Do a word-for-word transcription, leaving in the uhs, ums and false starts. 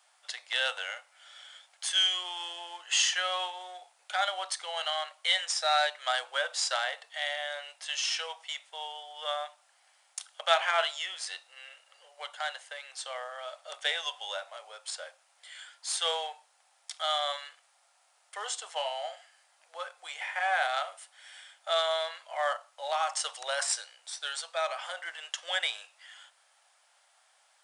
together to show kind of what's going on inside my website and to show people uh, about how to use it and what kind of things are uh, available at my website. So um, first of all, what we have um, are lots of lessons. There's about one hundred twenty